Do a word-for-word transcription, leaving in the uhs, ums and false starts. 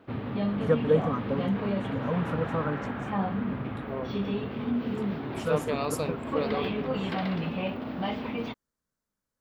ده بدايتي مع الدوري، من اول فريق اتفرج على تشيلسي. مش عارف يعني اصلا الفرقه دوري